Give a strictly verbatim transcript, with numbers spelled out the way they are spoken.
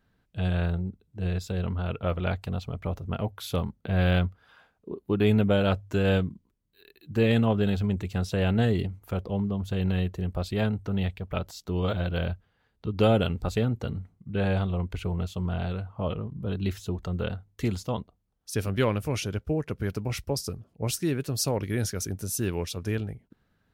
Eh, det säger de här överläkarna som jag pratat med också. Eh, och det innebär att eh, det är en avdelning som inte kan säga nej. För att om de säger nej till en patient och nekar plats, då, är det, då dör den patienten. Det handlar om personer som är, har väldigt livshotande tillstånd. Stefan Bjarnefors är reporter på Göteborgs-Posten och har skrivit om Sahlgrenskas intensivvårdsavdelning.